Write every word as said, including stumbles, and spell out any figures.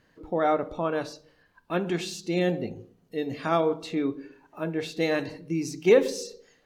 pour out upon us understanding in how to understand these gifts